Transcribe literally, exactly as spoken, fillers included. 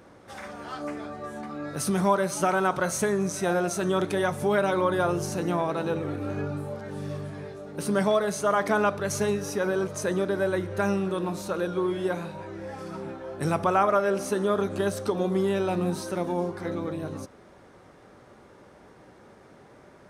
Es mejor estar en la presencia del Señor que allá afuera. Gloria al Señor, aleluya. Es mejor estar acá en la presencia del Señor y deleitándonos, aleluya, en la palabra del Señor que es como miel a nuestra boca. Gloria al Señor.